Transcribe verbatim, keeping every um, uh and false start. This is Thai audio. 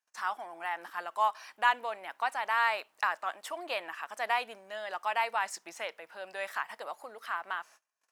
เช้าของโรงแรมนะคะแล้วก็ด้านบนเนี่ยก็จะได้อ่าตอนช่วงเย็นนะคะก็จะได้ดินเนอร์แล้วก็ได้ไวน์สุดพิเศษไปเพิ่มด้วยค่ะถ้าเกิดว่าคุณลูกค้ามา